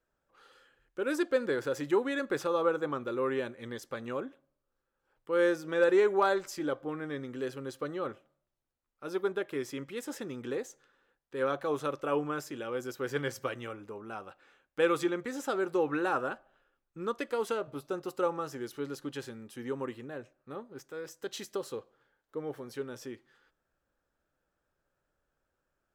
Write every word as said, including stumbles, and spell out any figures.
Pero es depende, o sea, si yo hubiera empezado a ver The Mandalorian en español, pues me daría igual si la ponen en inglés o en español. Haz de cuenta que si empiezas en inglés, te va a causar traumas si la ves después en español, doblada. Pero si la empiezas a ver doblada, no te causa pues tantos traumas si después la escuchas en su idioma original, ¿no? Está, está chistoso cómo funciona así.